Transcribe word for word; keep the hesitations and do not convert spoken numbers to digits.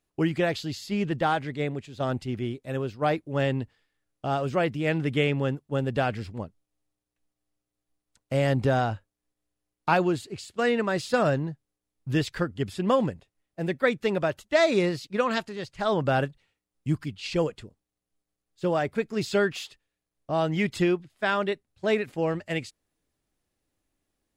where you could actually see the Dodger game, which was on T V, and it was right when uh, it was right at the end of the game when when the Dodgers won. And uh, I was explaining to my son this Kirk Gibson moment. And the great thing about today is you don't have to just tell him about it. You could show it to him. So I quickly searched on YouTube, found it, played it for him, and ex-